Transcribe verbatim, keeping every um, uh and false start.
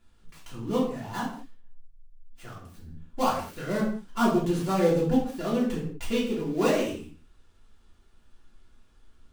to look at? Johnson. Why, sir, I would desire the bookseller to take it away.